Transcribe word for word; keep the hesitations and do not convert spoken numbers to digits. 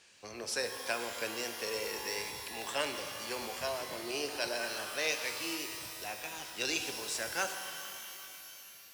pues no sé, estábamos pendientes de, de mojando. Yo mojaba con mi hija la, la reja aquí, la casa. Yo dije, por si acaso.